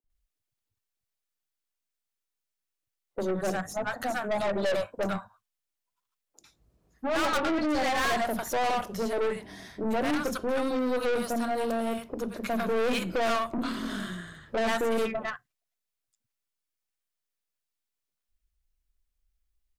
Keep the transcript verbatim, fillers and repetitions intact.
Scusa, si manca anche il letto. No, ma proprio in generale fa sport, cioè, non sto più che io stare nel letto perché fa freddo la sera.